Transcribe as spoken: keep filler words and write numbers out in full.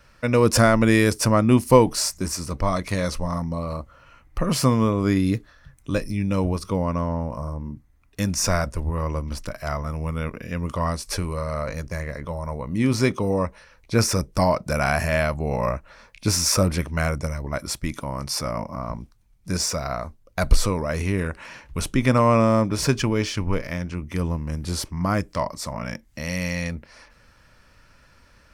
I know what time it is. To my new folks, this is a podcast where I'm uh, personally letting you know what's going on um, inside the world of Mister Allen when it, in regards to uh, anything I got going on with music or just a thought that I have or just a subject matter that I would like to speak on. So um, this uh, episode right here, we're speaking on um, the situation with Andrew Gillum and just my thoughts on it. And